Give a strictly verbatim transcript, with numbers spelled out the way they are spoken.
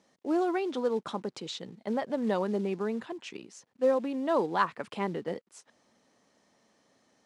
We'll arrange a little competition and let them know in the neighboring countries. There'll be no lack of candidates.